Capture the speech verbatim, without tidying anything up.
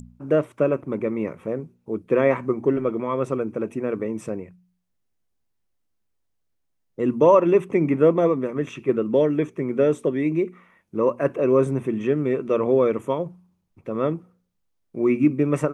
ده في ثلاث مجاميع فاهم، وتريح بين كل مجموعة مثلا ثلاثين اربعين ثانية. الباور ليفتنج ده ما بيعملش كده. الباور ليفتنج ده يا اسطى بيجي لو اتقل وزن في الجيم يقدر هو يرفعه، تمام، ويجيب بيه مثلا